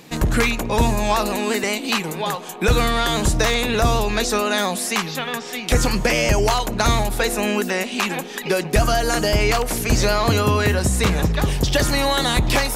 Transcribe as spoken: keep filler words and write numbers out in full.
Creep, oh, I'm walking with that heater. Look around, stay low, make sure they don't see you. Catch them bad, walk down, face them with that heater. The devil under your feet, you on your way to see him. Stretch me when I can't